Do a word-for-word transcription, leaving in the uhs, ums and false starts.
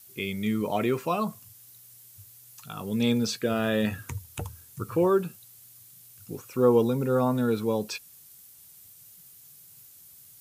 a new audio file. Uh, we'll name this guy record. We'll throw a limiter on there as well too.